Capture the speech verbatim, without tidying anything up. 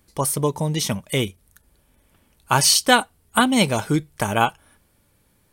Possible Condition A 明日雨が降ったら